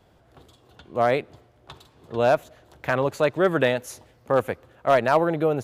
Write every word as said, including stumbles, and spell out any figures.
right, left, kind of looks like Riverdance. Perfect. All right, now we're going to go in the